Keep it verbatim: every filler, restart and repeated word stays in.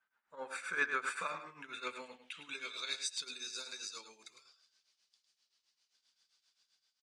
En fait de femme, nous avons tous les restes les uns les autres.